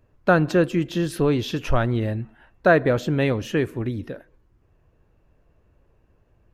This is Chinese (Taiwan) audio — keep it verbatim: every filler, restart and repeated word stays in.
但这句之所以是传言，代表是没有说服力的。